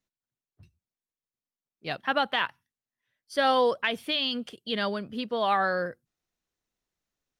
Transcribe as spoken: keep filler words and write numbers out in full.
Yep. How about that? So I think, you know, when people are